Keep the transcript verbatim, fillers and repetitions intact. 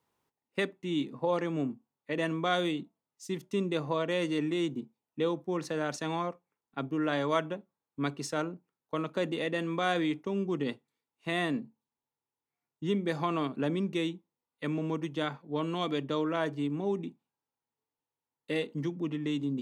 heɓti hoore mum. Eɗen mbawi siftinde hooreje leydi Léopold Sédar Senghor, Abdoulaye Wade, Macky Sall, kono kadi eɗen mbawi tongude hen yimɓe hono Lamine Gueye e Mamadou Dia wonnoɓe dawlaji mawɗi e juɓɓudi leydi ndi.